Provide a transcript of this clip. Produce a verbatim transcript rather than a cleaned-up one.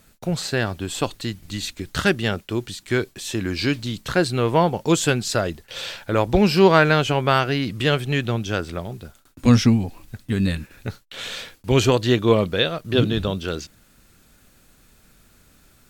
concert de sortie de disque très bientôt, puisque c'est le jeudi treize novembre au Sunside. Alors bonjour Alain Jean-Marie, bienvenue dans Jazzland. Bonjour Lionel. Bonjour Diego Humbert, bienvenue mmh. dans Jazz.